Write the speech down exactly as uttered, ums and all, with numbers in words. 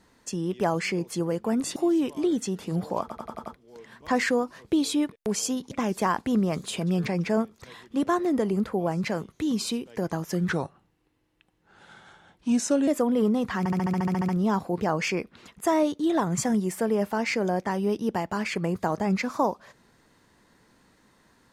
即表示极为关切，呼吁立即停火。他说，必须不惜代价避免全面战争，黎巴嫩的领土完整必须得到尊重。以色列总理内塔尼亚胡表示，在伊朗向以色列发射了大约一百八十枚导弹之后，